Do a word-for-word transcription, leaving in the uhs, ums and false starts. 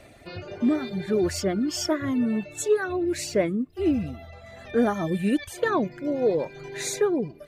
梦入神山教神谕，老鱼跳波受